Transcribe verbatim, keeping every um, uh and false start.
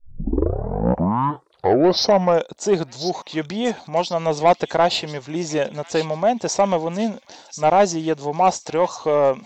Саме цих двох к'ю бі можна назвати кращими в лізі на цей момент, і саме вони наразі є двома з трьох